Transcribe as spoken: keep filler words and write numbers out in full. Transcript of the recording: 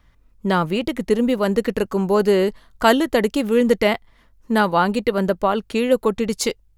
நான் வீட்டுக்கு திரும்பி வந்துகிட்டு இருக்கும்போது கல்லு தடுக்கி விழுந்துட்டேன், நான் வாங்கிட்டு வந்த பால் கீழ கொட்டிடுச்சு.